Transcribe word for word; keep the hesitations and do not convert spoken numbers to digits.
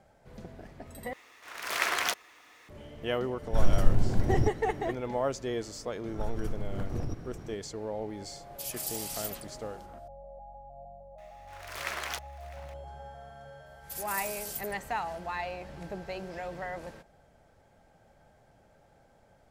Yeah, we work a lot of hours. And then a Mars day is slightly longer than a Earth day, so we're always shifting times we start. Why M S L? Why the big rover with